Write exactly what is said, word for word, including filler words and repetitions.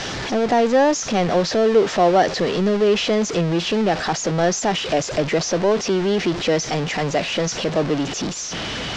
Advertisers can also look forward to innovations in reaching their customers, such as addressable T V features and transactions capabilities.